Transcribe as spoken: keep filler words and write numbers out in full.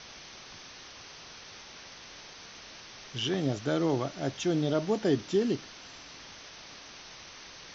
Женя, здорово, а че не работает телек?